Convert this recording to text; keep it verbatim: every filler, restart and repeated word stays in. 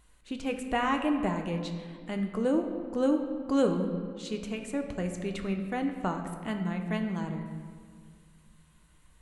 She takes bag and baggage, and glue, glue, glue, she takes her place between friend Fox and my friend Ladder.